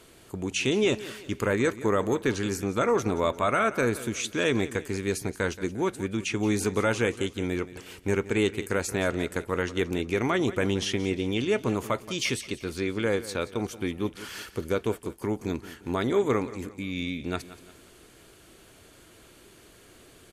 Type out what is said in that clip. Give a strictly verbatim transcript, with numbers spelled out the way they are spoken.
обучение и проверку работы железнодорожного аппарата, осуществляемый, как известно, каждый год, ввиду чего изображать эти мероприятия Красной Армии как враждебные Германии, по меньшей мере, нелепо, но фактически-то заявляется о том, что идут подготовка к крупным маневрам и, и на